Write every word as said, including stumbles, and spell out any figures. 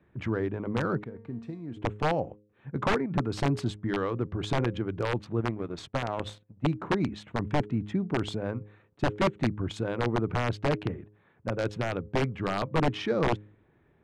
rate in America continues to fall. According to the Census Bureau, the percentage of adults living with a spouse decreased from fifty-two percent to fifty percent over the past decade. Now, that's not a big drop, but it shows